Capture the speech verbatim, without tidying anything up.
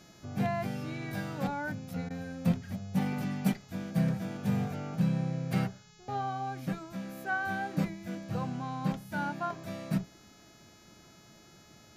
Yes, you are too. Bonjour, salut, comment ça va?